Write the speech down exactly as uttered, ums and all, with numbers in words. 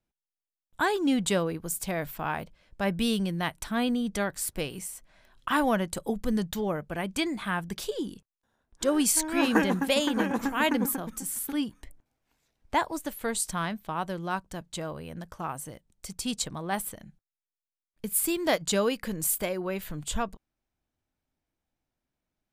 I knew Joey was terrified by being in that tiny, dark space. I wanted to open the door, but I didn't have the key. Joey screamed in vain and cried himself to sleep. That was the first time Father locked up Joey in the closet to teach him a lesson. It seemed that Joey couldn't stay away from trouble.